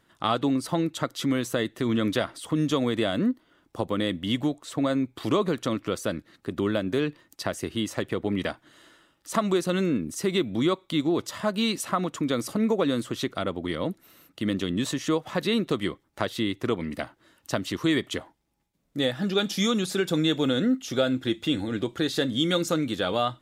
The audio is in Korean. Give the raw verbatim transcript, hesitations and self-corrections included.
아동 성착취물 사이트 운영자 손정우에 대한 법원의 미국 송환 불허 결정을 둘러싼 그 논란들 자세히 살펴봅니다. 삼 부에서는 세계무역기구 차기 사무총장 선거 관련 소식 알아보고요. 김현정의 뉴스쇼 화제 인터뷰 다시 들어봅니다. 잠시 후에 뵙죠. 네, 한 주간 주요 뉴스를 정리해보는 주간 브리핑, 오늘도 프레시안 이명선 기자와